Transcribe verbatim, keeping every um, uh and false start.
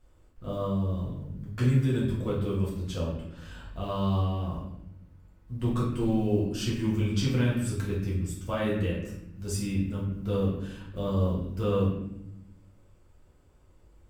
а, гринденето, което е в началото. А, докато ще ви увеличи времето за креативност. Това е идеята. Да си, да, да, а, да